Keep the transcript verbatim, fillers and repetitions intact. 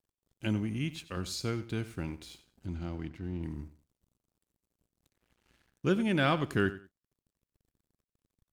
And we each are so different in how we dream. Living in Albuquerque,